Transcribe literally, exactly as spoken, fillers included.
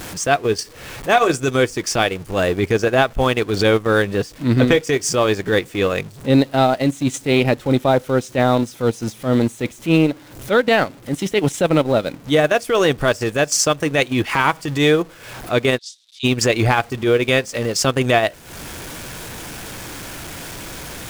That was that was the most exciting play because at that point it was over and just mm-hmm. a pick six is always a great feeling. And uh, N C State had twenty-five first downs versus Furman's sixteen. Third down, N C State was seven of eleven. Yeah, that's really impressive. That's something that you have to do against teams that you have to do it against, and it's something that